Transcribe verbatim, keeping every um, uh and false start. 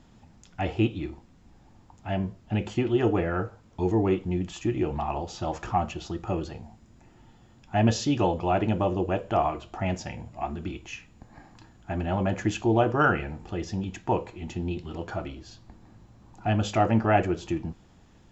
I hate you. I am an acutely aware, overweight nude studio model self-consciously posing. I am a seagull gliding above the wet dogs prancing on the beach. I am an elementary school librarian placing each book into neat little cubbies. I am a starving graduate student